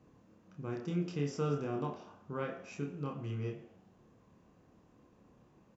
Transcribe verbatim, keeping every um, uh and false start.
but I think cases that are not right should not be made